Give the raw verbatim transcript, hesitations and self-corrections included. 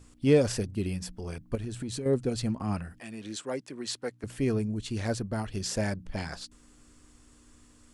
"Yeah," said Gideon Spilett, "but his reserve does him honor, and it is right to respect the feeling which he has about his sad past."